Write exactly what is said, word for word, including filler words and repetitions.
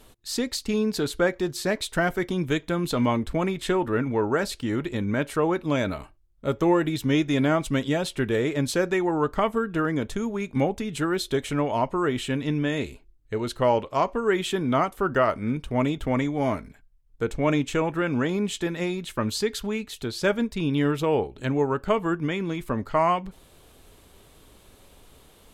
sixteen suspected sex trafficking victims among twenty children were rescued in metro Atlanta. Authorities made the announcement yesterday and said they were recovered during a two-week multi-jurisdictional operation in May. It was called Operation Not Forgotten twenty twenty-one. The twenty children ranged in age from six weeks to seventeen years old and were recovered mainly from Cobb,